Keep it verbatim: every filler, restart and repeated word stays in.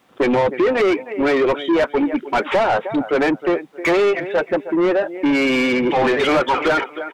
que no tiene una ideología política marcada, simplemente cree en Sebastián Piñera y le dieron la confianza.